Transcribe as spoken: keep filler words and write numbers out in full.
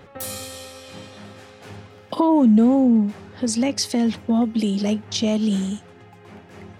Oh no, his legs felt wobbly like jelly.